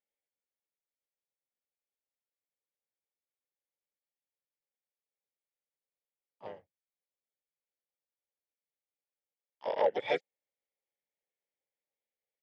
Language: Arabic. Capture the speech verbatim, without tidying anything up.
آه، آه، آه، بتحس